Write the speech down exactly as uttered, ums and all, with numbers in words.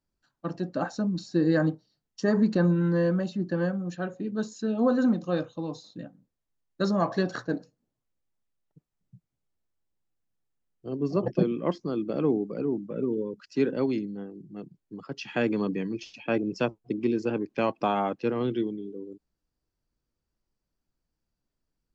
ارتيتا احسن، بس يعني تشافي كان ماشي تمام ومش عارف ايه، بس هو لازم يتغير خلاص يعني، لازم العقليه تختلف. آه، بالظبط. الارسنال بقاله بقاله بقاله كتير قوي ما ما ما خدش حاجه، ما بيعملش حاجه من ساعه الجيل الذهبي بتاعه بتاع تيري هنري وال-